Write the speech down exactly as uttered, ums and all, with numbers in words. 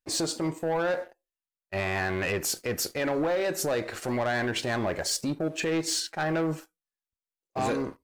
system for it. And it's, it's in a way, it's like, from what I understand, like a steeplechase kind of. Um,